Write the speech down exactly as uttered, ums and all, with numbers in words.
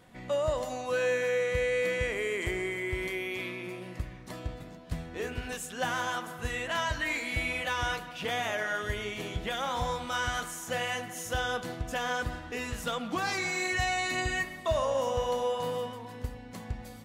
away. In this life that I lead, I carry on my sense of time is I'm waiting.